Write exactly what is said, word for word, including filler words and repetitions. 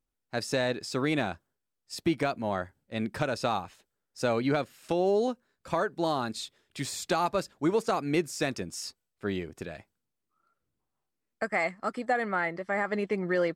have said, Serena, speak up more and cut us off. So you have full carte blanche to stop us. We will stop mid-sentence for you today. Okay, I'll keep that in mind. If I have anything really